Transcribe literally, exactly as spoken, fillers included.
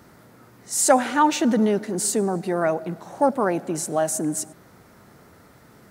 So how should the new Consumer Bureau incorporate these lessons